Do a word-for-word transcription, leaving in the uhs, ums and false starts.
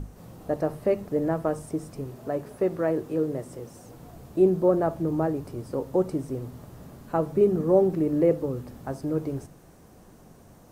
that affect the nervous system, like febrile illnesses, inborn abnormalities, or autism, have been wrongly labeled as nodding.